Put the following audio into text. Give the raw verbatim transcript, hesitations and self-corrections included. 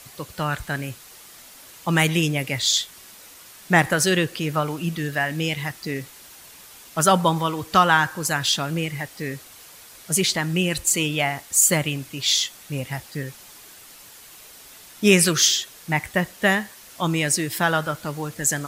tudtok tartani, amely lényeges, mert az örökkévaló idővel mérhető, az abban való találkozással mérhető, az Isten mércéje szerint is mérhető. Jézus megtette, ami az ő feladata volt ezen